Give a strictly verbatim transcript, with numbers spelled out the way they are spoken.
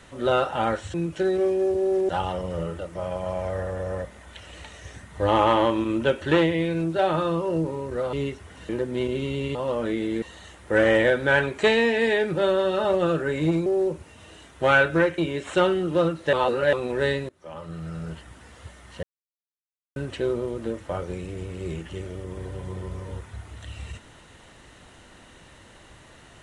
La Arsentu Daldabar from the plains of the me Bremen came hurrying while breaking sun was telling rain guns to the foggy dew.